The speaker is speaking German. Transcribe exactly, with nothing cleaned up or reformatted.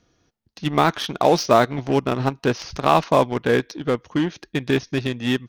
Die Marx'schen Aussagen wurden anhand des Straffa-Modells überprüft, in das nicht in jedem